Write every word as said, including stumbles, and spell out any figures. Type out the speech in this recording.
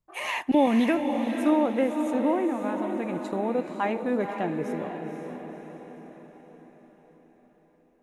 もうにどそう、で、すごいのが、その時にちょうど台風が来たんですよ。